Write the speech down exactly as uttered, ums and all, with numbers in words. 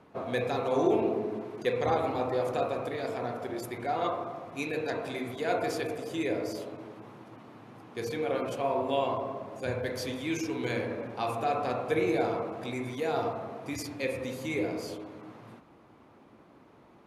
μετανοούν και πράγματι αυτά τα τρία χαρακτηριστικά είναι τα κλειδιά της ευτυχίας. Και σήμερα, Ινσαάλλαχ, θα επεξηγήσουμε αυτά τα τρία κλειδιά της ευτυχίας.